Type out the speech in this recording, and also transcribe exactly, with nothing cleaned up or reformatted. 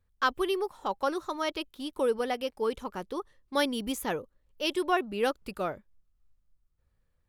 আপুনি মোক সকলো সময়তে কি কৰিব লাগে কৈ থকাটো মই নিবিচাৰোঁ। এইটো বৰ বিৰক্তিকৰ।